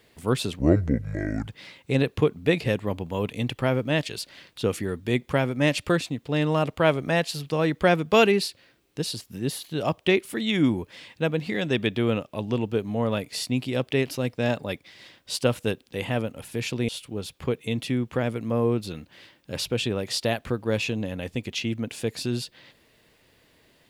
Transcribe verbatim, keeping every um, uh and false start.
versus Rumble mode, and it put Big Head Rumble mode into private matches. So if you're a big private match person, you're playing a lot of private matches with all your private buddies, this is this is the update for you. And I've been hearing they've been doing a little bit more like sneaky updates like that, like stuff that they haven't officially was put into private modes, and especially like stat progression and I think achievement fixes.